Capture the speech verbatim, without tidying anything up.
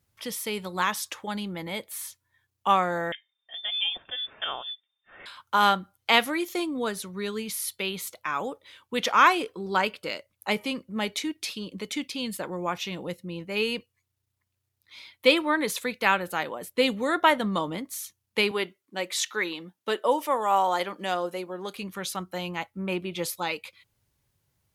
to say the last twenty minutes are um everything was really spaced out, which I liked it. I think my two teen the two teens that were watching it with me, they they weren't as freaked out as I was. They were by the moments. They would like scream, but overall, I don't know, they were looking for something, maybe just like